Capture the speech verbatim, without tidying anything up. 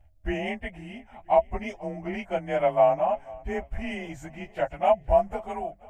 Paint गी अपनी उंगली कन्नै रलाना ते फ्ही इसगी चटना बंद करो।